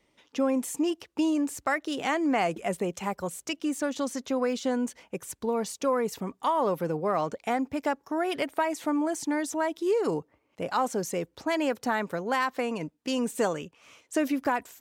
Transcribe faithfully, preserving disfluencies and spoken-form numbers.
Join Sneak, Bean, Sparky, and Meg as they tackle sticky social situations, explore stories from all over the world, and pick up great advice from listeners like you. They also save plenty of time for laughing and being silly. So if you've got